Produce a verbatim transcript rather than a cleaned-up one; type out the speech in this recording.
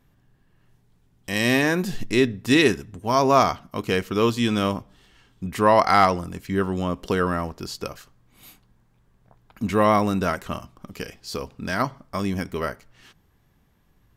And it did. Voila. Okay, for those of you who know, Draw Island, if you ever want to play around with this stuff. draw island dot com. Okay, so now I don't even have to go back.